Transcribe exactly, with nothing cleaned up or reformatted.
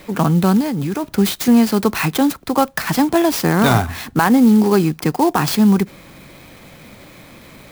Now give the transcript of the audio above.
런던은 유럽 도시 중에서도 발전 속도가 가장 빨랐어요. 네. 많은 인구가 유입되고 마실 물이